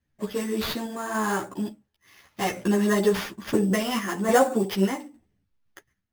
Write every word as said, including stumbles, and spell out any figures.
Porque existe uma. Um, é, na verdade, eu fu- fui bem errado, mas é o Putin, né?